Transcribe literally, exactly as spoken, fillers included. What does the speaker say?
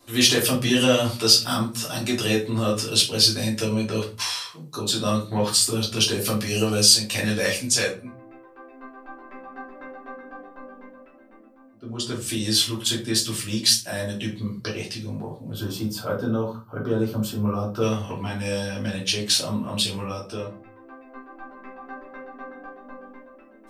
Wie Stefan Bierer das Amt angetreten hat als Präsident, habe ich gedacht, pff, Gott sei Dank macht es der, der Stefan Bierer, weil es sind keine leichten Zeiten. Du musst für jedes Flugzeug, das du fliegst, eine Typenberechtigung machen. Also ich sitze heute noch halbjährlich am Simulator, habe meine, meine Checks am, am Simulator.